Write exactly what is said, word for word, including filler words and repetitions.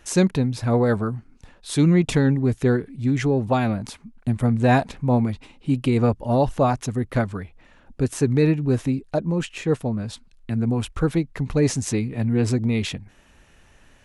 Symptoms, however, soon returned with their usual violence, and from that moment he gave up all thoughts of recovery, but submitted with the utmost cheerfulness and the most perfect complacency and resignation.